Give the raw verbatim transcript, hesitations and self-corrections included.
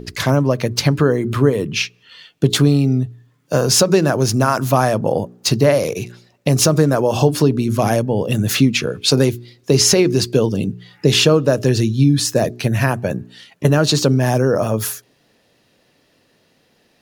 kind of like a temporary bridge between uh, something that was not viable today and something that will hopefully be viable in the future. So they've, they saved this building. They showed that there's a use that can happen. And now it's just a matter of